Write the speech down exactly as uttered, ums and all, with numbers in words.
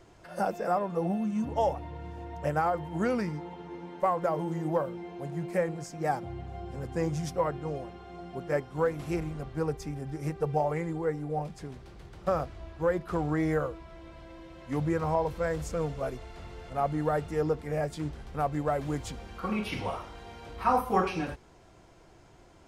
I said, I don't know who you are. And I really found out who you were when you came to Seattle and the things you started doing with that great hitting ability to do, hit the ball anywhere you want to. Huh, great career. You'll be in the Hall of Fame soon, buddy. And I'll be right there looking at you, and I'll be right with you. Konnichiwa. How fortunate.